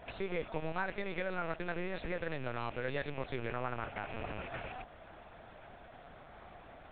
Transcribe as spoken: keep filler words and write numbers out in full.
Sí, que como marquen y que ver la narración navideña sería tremendo. No, pero ya es imposible, no van a marcar, no van a marcar.